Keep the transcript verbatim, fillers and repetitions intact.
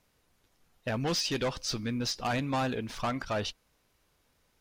Er muss jedoch zumindest einmal in Frankreich